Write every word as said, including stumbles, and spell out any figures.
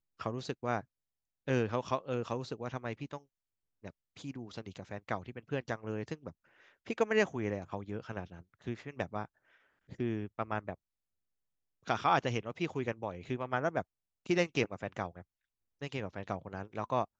เขารู้สึกว่าเออเขาเขาเออเขารู้สึกว่าทำไมพี่ต้องแบบพี่ดูสนิทกับแฟนเก่าที่เป็นเพื่อนจังเลยซึ่งแบบพี่ก็ไม่ได้คุยอะไรกับเขาเยอะขนาดนั้นคือขึ้นแบบว่าคือประมาณแบบค่ะเขาอาจจะเห็นว่าพี่คุยกันบ่อยคือประมาณว่าแบบที่เล่นเกมกับแฟนเก่าไงเล่นเกมกับแฟนเก่าคนนั้นแล้วก็